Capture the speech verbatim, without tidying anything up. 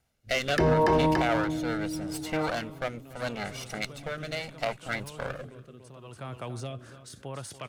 A number of peak hour services to and from Flinders Street terminate at Greensboro. To je docela velká kauza, spor s